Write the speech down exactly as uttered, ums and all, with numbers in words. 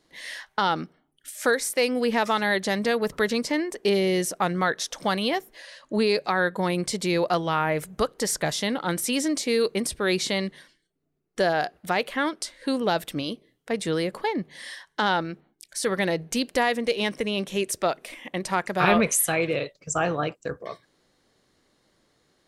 Um, first thing we have on our agenda with Bridgington is on March twentieth, we are going to do a live book discussion on season two, Inspiration, The Viscount Who Loved Me by Julia Quinn. Um, so we're going to deep dive into Anthony and Kate's book and talk about... I'm excited because I like their book.